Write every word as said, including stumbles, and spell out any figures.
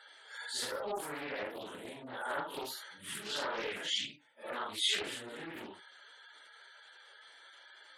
Zij overheden en ondernemingen aan tot duurzame energie en ambitieuze milieudoelen.